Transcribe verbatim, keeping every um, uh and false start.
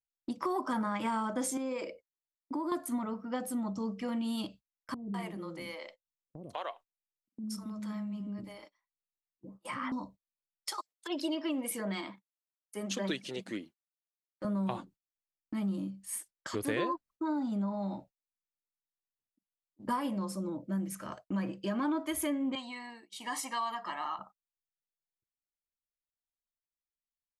行こうかな。いや、私、ごがつもろくがつも東京に帰るので、あら。そのタイミングで。いや、もう、ちょっと行きにくいんですよね。全体ちょっと行きにくい。その、あ何活動範囲の外のその、何ですか、まあ、山手線でいう東側だから、